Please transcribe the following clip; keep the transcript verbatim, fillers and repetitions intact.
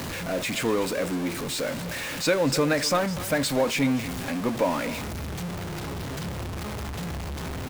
uh, tutorials every week or so. So until next time, thanks for watching and goodbye.